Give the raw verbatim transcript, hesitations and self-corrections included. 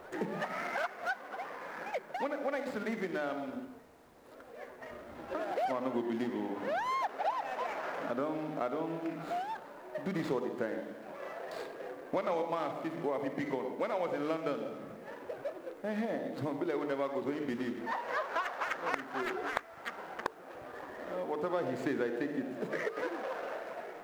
when, I, when I used to live in, um, well, I'm not going to believe you. I don't, I don't do this all the time. When I was, when I was in London, hey, some people will never go, so you believe. Uh, whatever he says, I take it.